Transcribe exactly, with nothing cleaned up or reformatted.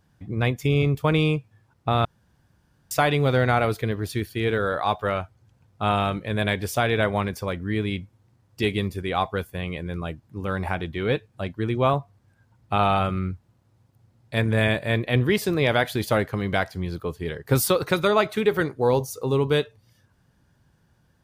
nineteen, twenty, uh, deciding whether or not I was going to pursue theater or opera. Um, and then I decided I wanted to like really dig into the opera thing and then like learn how to do it like really well. Um, and then, and, and recently I've actually started coming back to musical theater cause so, cause they're like two different worlds a little bit.